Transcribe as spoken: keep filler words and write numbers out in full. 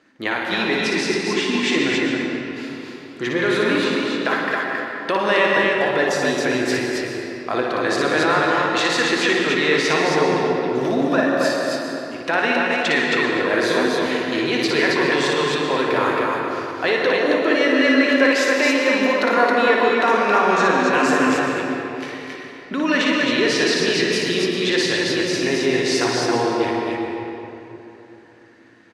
Nějaký věci si už všimli. Už mi rozumíš? Tak, tak. Tohle je ten obecný princip. Ale to neznamená, že se všechno děje samovolně. Vůbec. I tady, v čemto univerzu, je něco jako dostupný orgán. A je to úplně nemlich tak stejně otravný jako tam nahoře na zemi. Důležitý je se smířit s tím, že se nic neděje samovolně.